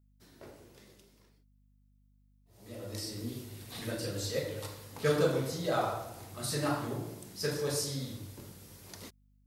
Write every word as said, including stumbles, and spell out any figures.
la décennie du vingtième siècle, qui ont abouti à un scénario, cette fois-ci